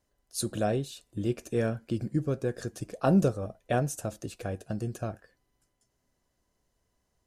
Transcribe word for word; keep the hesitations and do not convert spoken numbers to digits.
Zugleich legt er gegenüber der Kritik anderer Ernsthaftigkeit an den Tag.